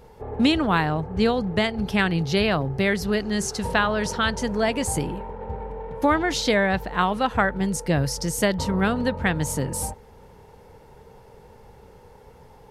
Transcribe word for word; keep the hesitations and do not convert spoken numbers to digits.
Meanwhile, the old Benton County Jail bears witness to Fowler's haunted legacy. Former Sheriff Alva Hartman's ghost is said to roam the premises.